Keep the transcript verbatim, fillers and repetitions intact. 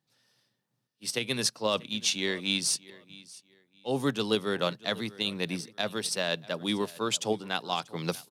He's taken this club each year. He's over-delivered on everything that he's ever said that we were first told in that locker room. The